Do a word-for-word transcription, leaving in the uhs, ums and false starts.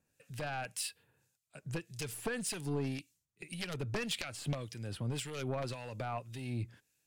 that the defensively, you know, the bench got smoked in this one. This really was all about the